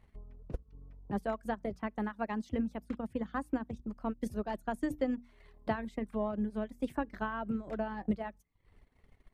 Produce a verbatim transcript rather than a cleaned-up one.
Hast du auch gesagt, der Tag danach war ganz schlimm. Ich habe super viele Hassnachrichten bekommen. Bist sogar als Rassistin dargestellt worden. Du solltest dich vergraben oder mit der